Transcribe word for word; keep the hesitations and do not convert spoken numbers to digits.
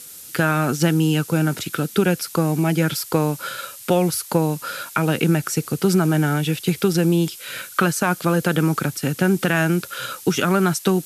zemí, jako je například Turecko, Maďarsko, Polsko, ale i Mexiko. To znamená, že v těchto zemích klesá kvalita demokracie. Ten trend už ale nastoupil